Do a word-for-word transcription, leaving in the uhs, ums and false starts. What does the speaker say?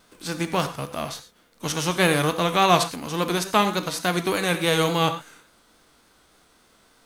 se tipahtaa taas. Koska sokeriarvot alkaa laskemaan. Sulla pitäisi tankata sitä vitu energiajuomaa